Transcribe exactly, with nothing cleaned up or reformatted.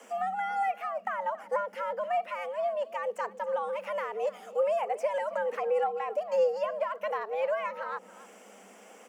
มากๆเลยค่ะแต่แล้วราคาก็ไม่แพงแล้วยังมีการจัดจำลองให้ขนาดนี้อุ้ยไม่อยากจะเชื่อเลยว่าเมืองไทยมีโรงแรมที่ดีเยี่ยมยอดขนาดนี้ด้วยอะค่ะ